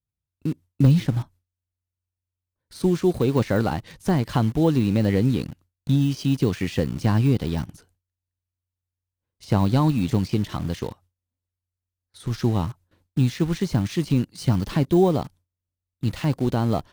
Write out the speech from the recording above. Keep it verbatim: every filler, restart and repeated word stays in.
嗯，没什么。苏叔回过神来，再看玻璃里面的人影，依稀就是沈佳悦的样子。小妖语重心长地说：“苏叔啊，你是不是想事情想得太多了？你太孤单了，